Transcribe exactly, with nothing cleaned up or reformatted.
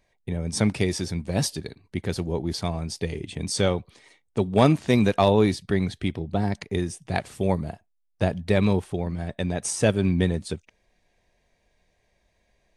you know, in some cases invested in because of what we saw on stage. And so the one thing that always brings people back is that format, that demo format, and that seven minutes of